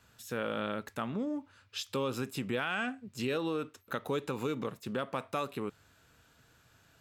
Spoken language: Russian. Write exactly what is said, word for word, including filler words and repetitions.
к тому, что за тебя делают какой-то выбор, тебя подталкивают.